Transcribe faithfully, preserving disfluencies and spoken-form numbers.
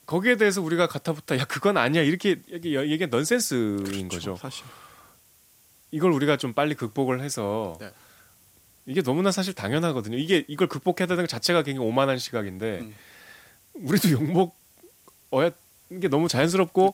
거기에 대해서 우리가 가타부타 야 그건 아니야 이렇게 얘기가 넌센스인 그렇죠, 거죠. 사실 이걸 우리가 좀 빨리 극복을 해서 네. 이게 너무나 사실 당연하거든요. 이게 이걸 극복해야 되는 것 자체가 굉장히 오만한 시각인데 음. 우리도 욕먹어야 게 너무 자연스럽고